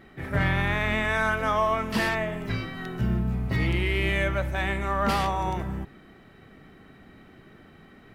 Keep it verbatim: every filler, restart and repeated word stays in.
Crying all night, everything wrong.